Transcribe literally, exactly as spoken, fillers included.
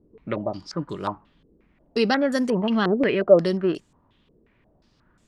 đồng bằng sông Cửu Long. Ủy ban nhân dân tỉnh Thanh Hóa vừa yêu cầu đơn vị